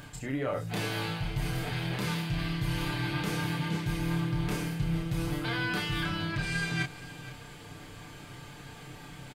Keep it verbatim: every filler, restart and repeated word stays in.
Studio.